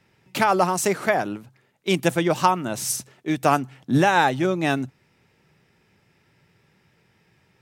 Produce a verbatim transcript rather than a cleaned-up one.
kallar han sig själv inte för Johannes utan lärjungen.